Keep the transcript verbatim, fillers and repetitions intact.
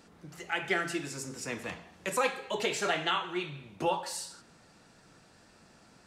I guarantee this isn't the same thing. It's like, okay, should I not read books?